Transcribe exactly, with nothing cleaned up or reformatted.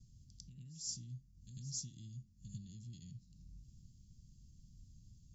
R C, A N C E, and A V A.